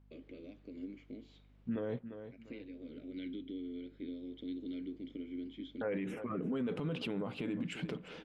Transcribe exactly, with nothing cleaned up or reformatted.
dans le planard quand même, je pense. Ouais, ouais. Après, il y a les, la Ronaldo de la, la retournée de Ronaldo contre la Juventus. Ah, elle est folle. Moi, il y en a pas mal qui m'ont marqué à des buts, putain.